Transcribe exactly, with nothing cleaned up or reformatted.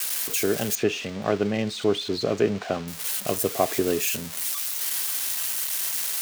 Agriculture and fishing are the main sources of income of the population.